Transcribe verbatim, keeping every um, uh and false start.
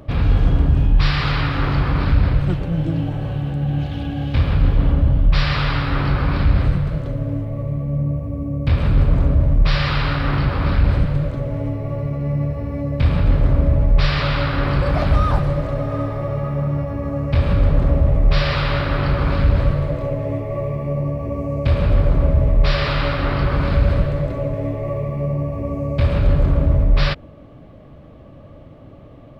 Attendez-moi.